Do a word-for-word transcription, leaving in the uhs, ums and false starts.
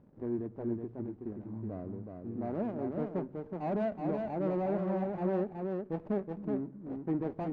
directamente cristiano. Vale, vale. Vale, entonces, ahora, ahora, ahora, ahora, a ver, a ver, es que, es que,